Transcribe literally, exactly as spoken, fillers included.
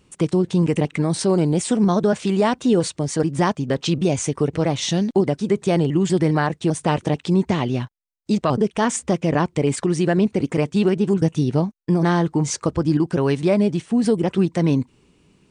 The Talking Track non sono in nessun modo affiliati o sponsorizzati da C B S Corporation o da chi detiene l'uso del marchio Star Trek in Italia. Il podcast ha carattere esclusivamente ricreativo e divulgativo, non ha alcun scopo di lucro e viene diffuso gratuitamente.